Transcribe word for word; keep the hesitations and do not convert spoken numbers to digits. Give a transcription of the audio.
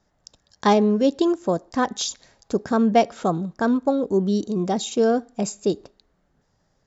I am waiting for Tahj to come back from Kampong Ubi Industrial Estate